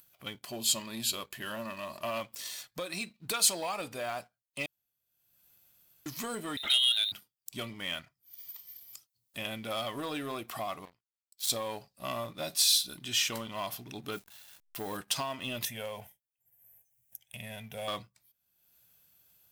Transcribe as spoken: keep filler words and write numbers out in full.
Let me pull some of these up here. I don't know. Uh, but he does a lot of that. And he's a very, very young man. And uh, really, really proud of him. So uh, that's just showing off a little bit for Tom Antio. And uh,